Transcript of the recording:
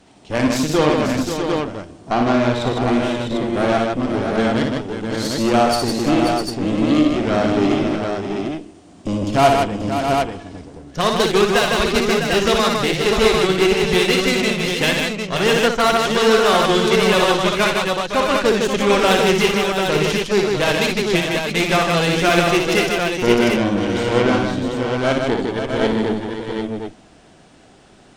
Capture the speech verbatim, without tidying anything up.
Kendisi de orada, kendisi de orada. Anayasa değişikliği dayatma demek, siyaseti, milli iradeyi inkar etmek. Tam da gözler paketin ne zaman B D T'ye gönderileceğine çevrilmişken anayasa tartışmalarını aldığı önceliğine başbakan kafa karıştırıyorlar dedi. Karışıklığı gidermek için meydanlara işaret etti. Söylensiz söyler ki